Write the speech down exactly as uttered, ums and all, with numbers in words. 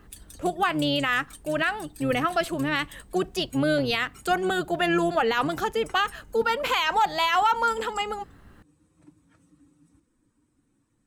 ทุกวันนี้นะกูนั่งอยู่ในห้องประชุมใช่ไหมกูจิกมืออย่างเงี้ยจนมือกูเป็นรูหมดแล้วมึงเข้าใจปะกูเป็นแผลหมดแล้วว่ามึงทำไมมึง